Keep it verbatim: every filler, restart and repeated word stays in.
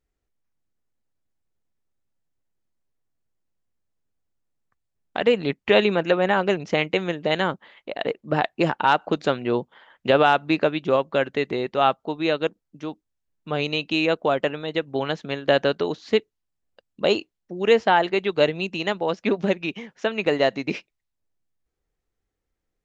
अरे लिटरली मतलब है ना, अगर इंसेंटिव मिलता है ना, अरे भाई आप खुद समझो, जब आप भी कभी जॉब करते थे तो आपको भी अगर जो महीने की या क्वार्टर में जब बोनस मिलता था तो उससे भाई पूरे साल के जो गर्मी थी ना बॉस के ऊपर की सब निकल जाती थी।